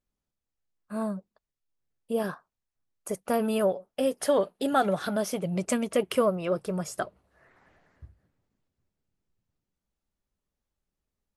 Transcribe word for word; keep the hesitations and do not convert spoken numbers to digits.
うん。いや、絶対見よう。え、超、今の話でめちゃめちゃ興味湧きました。